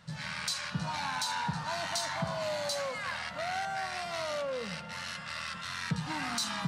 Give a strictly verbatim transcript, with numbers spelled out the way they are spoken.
Wow! Oh! Oh!